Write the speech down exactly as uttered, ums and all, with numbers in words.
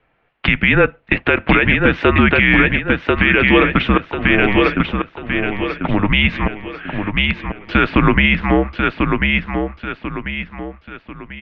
Que pena estar por años pensando que ver a todas las personas como, ver a todas las personas como, como lo mismo, como lo mismo, ustedes son lo mismo, ustedes son lo mismo, ustedes son lo mismo, ustedes son lo mismo.